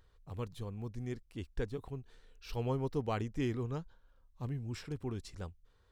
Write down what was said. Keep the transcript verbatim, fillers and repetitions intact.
আমার জন্মদিনের কেকটা যখন সময়মতো বাড়িতে এলো না, আমি মুষড়ে পড়েছিলাম।